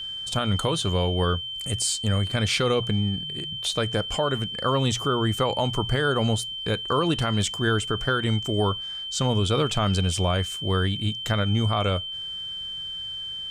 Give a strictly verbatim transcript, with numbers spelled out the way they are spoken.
His time in Kosovo, where it's, you know, he kind of showed up, and it's like that part of it early in his career where he felt unprepared, almost at early time in his career has prepared him for some of those other times in his life where he, he kind of knew how to